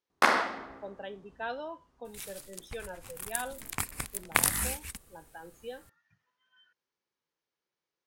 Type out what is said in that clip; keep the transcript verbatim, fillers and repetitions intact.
Contraindicado con hipertensión arterial, embarazo, lactancia.